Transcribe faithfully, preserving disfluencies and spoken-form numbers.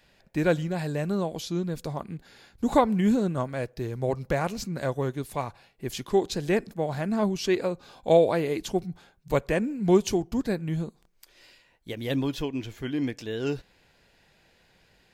Det, der ligner halvandet år siden efterhånden. Nu kom nyheden om, at Morten Bertelsen er rykket fra F C K Talent, hvor han har huseret, over i A-truppen. Hvordan modtog du den nyhed? Jamen, jeg modtog den selvfølgelig med glæde.